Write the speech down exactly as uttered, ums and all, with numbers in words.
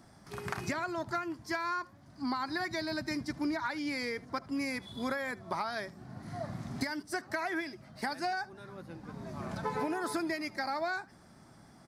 ज्या लोकांच्या मारल्या गेलेलं त्यांची कुणी आई आहे, पत्नी, पोरं आहेत, भाय, त्यांचं काय होईल ह्याचं पुनर्वसन त्यांनी करावा.